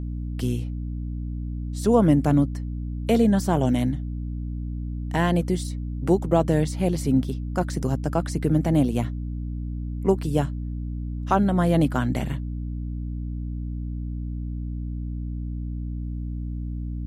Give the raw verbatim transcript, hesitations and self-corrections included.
Suomentanut Elina Salonen. Äänitys Book Brothers Helsinki kaksituhattakaksikymmentäneljä. Lukija Hanna-Maija Nikander.